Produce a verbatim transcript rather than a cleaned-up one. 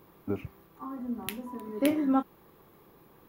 Dur. Ardından da sarıya.